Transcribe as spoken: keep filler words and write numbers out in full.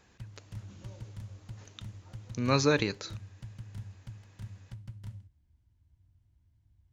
назарет